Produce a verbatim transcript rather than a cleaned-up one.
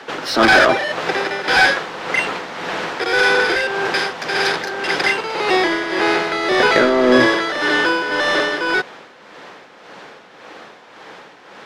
Somehow.